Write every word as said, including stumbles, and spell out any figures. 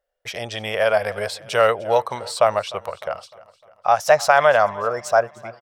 engineer at A W S. Joe, welcome so much to the podcast. Uh, thanks, Simon. I'm really excited to be here.